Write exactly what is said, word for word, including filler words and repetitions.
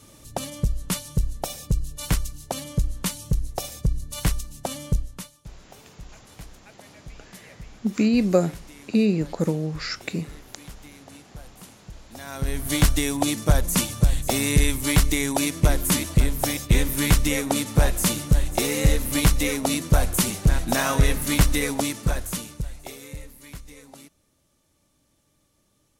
Биба и игрушки. Every day we party, every day we party, every every day we party, every day we party. Now every day we party.